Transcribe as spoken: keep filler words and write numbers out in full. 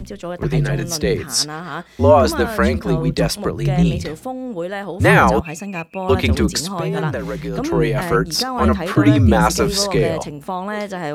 with the United States, laws that frankly we desperately need. Now, looking to expand their regulatory efforts on a pretty massive scale.